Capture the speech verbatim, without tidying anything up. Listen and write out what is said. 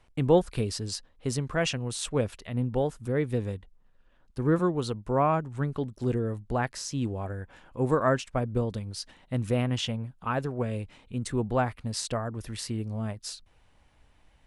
In both cases, his impression was swift and in both very vivid. The river was a broad, wrinkled glitter of black sea water, overarched by buildings, and vanishing, either way, into a blackness starred with receding lights.